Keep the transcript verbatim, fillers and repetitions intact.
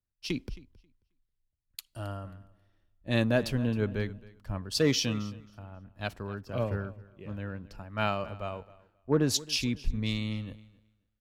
cheap. Um, and that turned into a big conversation um, afterwards, after oh, yeah. when they were in timeout, about what does cheap mean